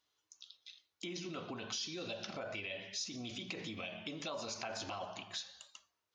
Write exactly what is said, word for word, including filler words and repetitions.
És una connexió de carretera significativa entre els estats bàltics.